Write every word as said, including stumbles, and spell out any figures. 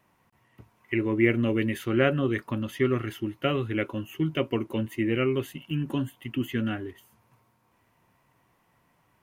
El gobierno venezolano desconoció los resultados de la consulta por considerarlos inconstitucionales.